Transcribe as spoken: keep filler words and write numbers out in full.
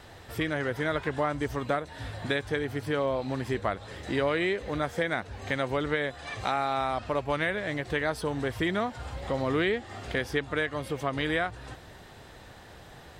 Vecinos y vecinas los que puedan disfrutar de este edificio municipal. Y hoy una cena que nos vuelve a proponer, en este caso un vecino como Luis, que siempre con su familia